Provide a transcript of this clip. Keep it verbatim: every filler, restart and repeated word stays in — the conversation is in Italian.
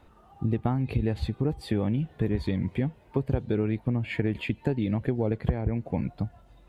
Le banche e le assicurazioni, per esempio, potrebbero riconoscere il cittadino che vuole creare un conto.